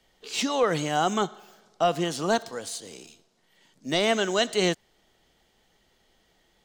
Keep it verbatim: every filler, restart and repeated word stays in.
cure him of his leprosy. Naaman went to his